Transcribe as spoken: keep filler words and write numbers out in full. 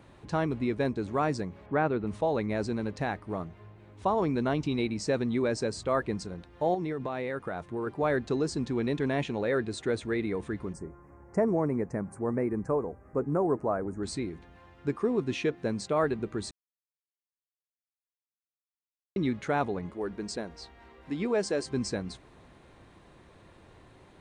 Time of the event is rising rather than falling as in an attack run. Following the nineteen eighty-seven U S S Stark incident, all nearby aircraft were required to listen to an international air distress radio frequency. Ten warning attempts were made in total, but no reply was received. The crew of the ship then started the procedure. Continued traveling toward Vincennes. The U S S Vincennes